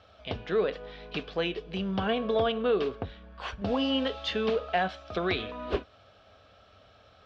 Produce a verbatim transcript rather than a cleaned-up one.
In Druid, he played the mind-blowing move Queen to F three.